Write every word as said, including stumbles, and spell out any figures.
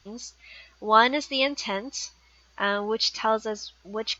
things. One is the intent, uh, which tells us which